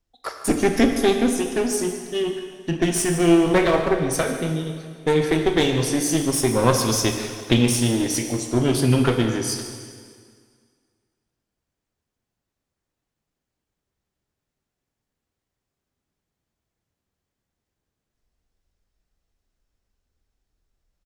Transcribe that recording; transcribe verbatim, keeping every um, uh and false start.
Você tem tem feito assim que eu sinto que, que tem sido legal pra mim, sabe? Tem, tem feito bem. Não sei se você gosta, se você tem esse, esse costume ou se nunca fez isso.